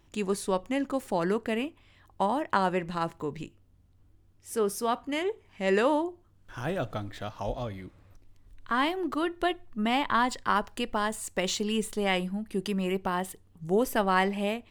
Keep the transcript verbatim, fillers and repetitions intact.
कि वो स्वप्निल को फॉलो करें और आविर्भाव को भी। So Swapnil, hello. Hi Akanksha, how are you? I am good, but मैं आज आपके पास स्पेशली इसलिए आई हूँ क्योंकि मेरे पास वो सवाल है